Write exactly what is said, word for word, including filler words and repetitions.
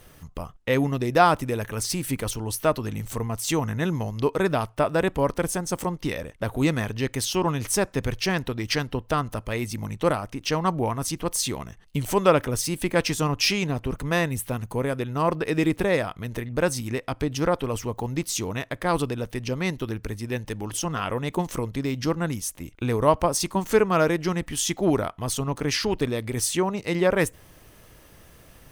È uno dei dati della classifica sullo stato dell'informazione nel mondo redatta da Reporter Senza Frontiere, da cui emerge che solo nel sette per cento dei centottanta paesi monitorati c'è una buona situazione. In fondo alla classifica ci sono Cina, Turkmenistan, Corea del Nord ed Eritrea, mentre il Brasile ha peggiorato la sua condizione a causa dell'atteggiamento del presidente Bolsonaro nei confronti dei giornalisti. L'Europa si conferma la regione più sicura, ma sono cresciute le aggressioni e gli arresti